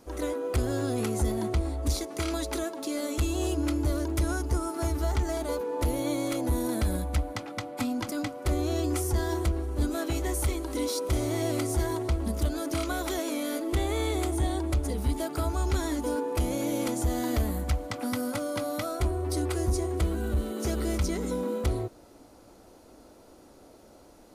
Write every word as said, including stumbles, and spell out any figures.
Outra coisa, deixa te mostrar que ainda tudo vai valer a pena. Então pensa numa vida sem tristeza, no trono de uma realeza, servida como uma duquesa. Oh, tchucu, tchucu, tchucu, tchucu.